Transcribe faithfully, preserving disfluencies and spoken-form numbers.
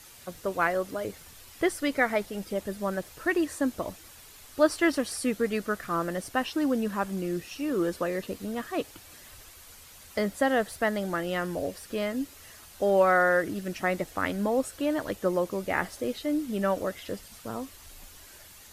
of the wildlife. This week our hiking tip is one that's pretty simple. Blisters are super duper common, especially when you have new shoes while you're taking a hike. Instead of spending money on Moleskine, or even trying to find Moleskine at like the local gas station, you know it works just as well?